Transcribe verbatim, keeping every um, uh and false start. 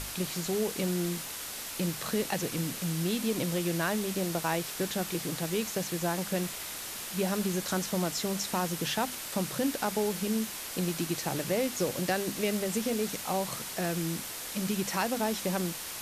so im, im, also im, im Medien, im regionalen Medienbereich wirtschaftlich unterwegs, dass wir sagen können, wir haben diese Transformationsphase geschafft, vom Print-Abo hin in die digitale Welt. So, und dann werden wir sicherlich auch ähm, im Digitalbereich, wir haben